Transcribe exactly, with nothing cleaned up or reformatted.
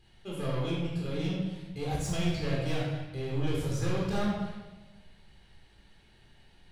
וההורים נקראים עצמאית להגיע ולפזר אותם.